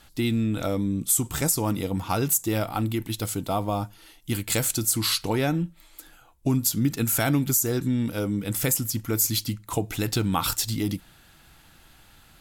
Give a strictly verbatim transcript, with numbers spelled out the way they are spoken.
den ähm, Suppressor an ihrem Hals, der angeblich dafür da war, ihre Kräfte zu steuern. Und mit Entfernung desselben ähm, entfesselt sie plötzlich die komplette Macht, die ihr die